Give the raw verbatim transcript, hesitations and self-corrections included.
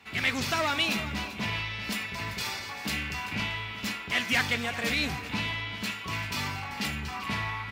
que me gustaba a mí. El día que me atreví